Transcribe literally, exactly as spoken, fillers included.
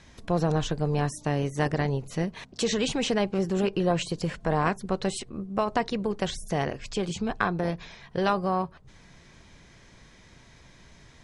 spoza naszego miasta i z zagranicy. Cieszyliśmy się najpierw z dużej ilości tych prac, bo, to, bo taki był też cel. Chcieliśmy, aby logo